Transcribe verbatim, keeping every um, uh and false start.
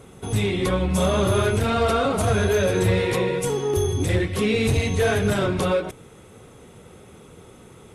जियो मन हर रे निर्खी जन्म